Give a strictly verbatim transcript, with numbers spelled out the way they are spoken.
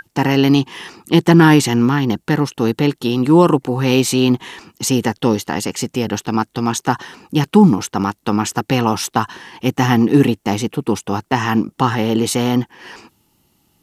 tyttärelleni, että naisen maine perustui pelkkiin juorupuheisiin siitä toistaiseksi tiedostamattomasta ja tunnustamattomasta pelosta, että hän yrittäisi tutustua tähän paheelliseen,